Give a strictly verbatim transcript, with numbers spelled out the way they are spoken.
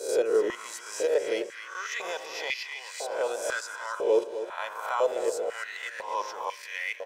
I found this morning in the culture today.